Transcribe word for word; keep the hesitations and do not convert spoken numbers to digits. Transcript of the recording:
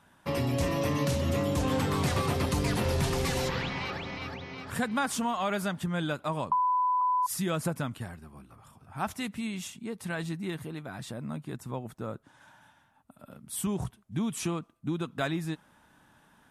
خدمت شما عارضم که ملت آقا سیاستم کرده والا به خدا. هفته پیش یه تراژدی خیلی وحشتناکی اتفاق افتاد. سوخت، دود شد، دود غلیظ